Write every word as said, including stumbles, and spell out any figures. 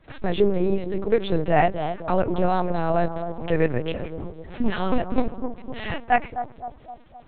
Snažím nejíst jakoby přes den, ale udělám nálet v devět večer. No, tak